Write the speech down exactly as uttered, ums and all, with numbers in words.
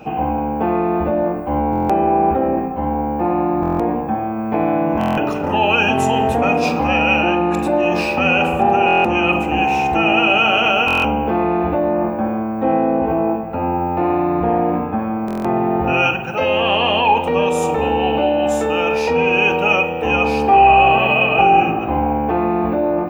Kreuz und verschreckt Geschäfte der Pflichten. Ergraut das Los, erschüttert der Stein.